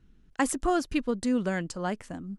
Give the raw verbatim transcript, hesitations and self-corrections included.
I suppose people do learn to like them.